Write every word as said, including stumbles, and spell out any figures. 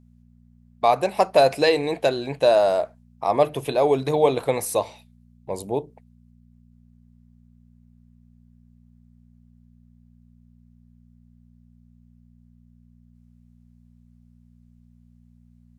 بعدين حتى هتلاقي ان انت اللي انت عملته في الاول ده هو اللي كان الصح. مظبوط.